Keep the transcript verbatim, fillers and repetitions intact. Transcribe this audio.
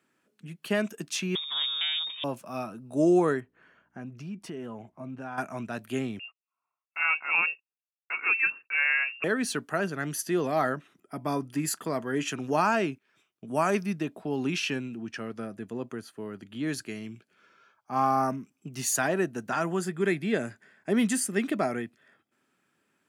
you can't achieve of uh, gore and detail on that on that game. Very surprised, and I'm still are, about this collaboration. Why? Why did the Coalition, which are the developers for the Gears game, um, decided that that was a good idea? I mean, just think about it.